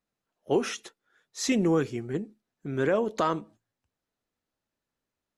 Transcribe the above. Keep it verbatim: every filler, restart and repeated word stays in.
Ɣuct sin n wagimen, mraw ṭam.